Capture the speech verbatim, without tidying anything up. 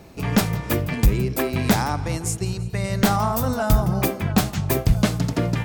And lately I've been sleeping all alone.